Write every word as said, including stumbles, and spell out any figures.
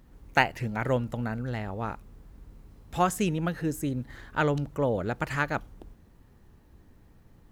แตะถึงอารมณ์ตรงนั้นแล้วอะเพราะซีนนี้มันคือซีนอารมณ์โกรธและปะทะกับ